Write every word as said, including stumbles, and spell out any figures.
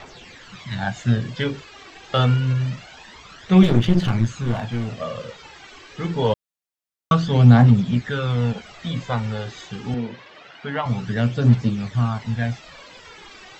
啊，是就嗯都有去尝试啊，就呃如果要说哪里一个地方的食物会让我比较震惊的话，应该